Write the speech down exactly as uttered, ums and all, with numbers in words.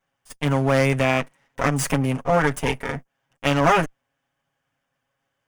in a way that I'm just going to be an order taker. And a lot of